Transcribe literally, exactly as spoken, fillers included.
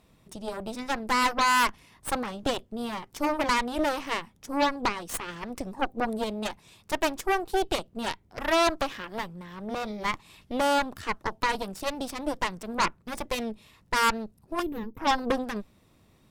ทีเดียวดิฉันจำได้ว่าสมัยเด็กเนี่ยช่วงเวลานี้เลยค่ะช่วงบ่ายสามถึงหกโมงเย็นเนี่ยจะเป็นช่วงที่เด็กเนี่ยเริ่มไปหาแหล่งน้ำเล่นและเริ่มขับออกไปอย่างเช่นดิฉันอยู่ต่างจังหวัดน่าจะเป็นตามห้วยหนองคลองบึงต่าง